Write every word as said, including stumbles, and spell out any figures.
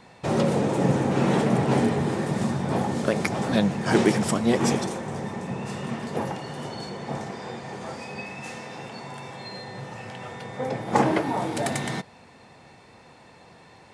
Blink, and hope we can find the exit.